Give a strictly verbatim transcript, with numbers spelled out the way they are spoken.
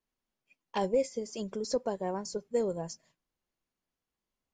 A veces incluso pagaban sus deudas.